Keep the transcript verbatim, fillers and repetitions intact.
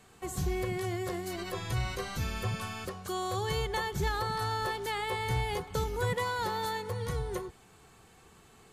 कोई न जाने तुमरा